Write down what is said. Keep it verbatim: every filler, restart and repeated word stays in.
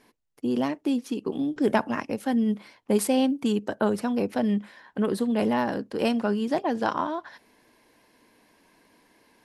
Thì lát thì chị cũng thử đọc lại cái phần đấy xem, thì ở trong cái phần nội dung đấy là tụi em có ghi rất là rõ